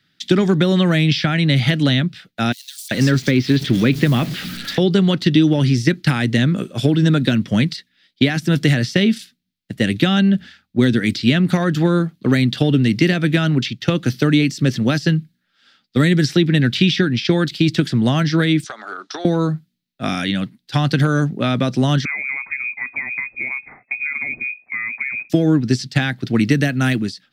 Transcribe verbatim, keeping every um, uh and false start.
stood over Bill in the rain, shining a headlamp uh, in their faces to wake them up, told them what to do while he zip-tied them, holding them at gunpoint. He asked them if they had a safe, if they had a gun, where their A T M cards were. Lorraine told him they did have a gun, which he took, a thirty-eight Smith and Wesson. Lorraine had been sleeping in her T-shirt and shorts. Keys took some lingerie from her drawer, uh, you know, taunted her uh, about the lingerie. Forward with this attack with what he did that night was